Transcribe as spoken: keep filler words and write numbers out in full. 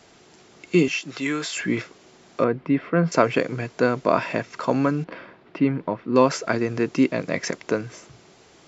Each deals with A different subject matter but have common themes of loss identity and acceptance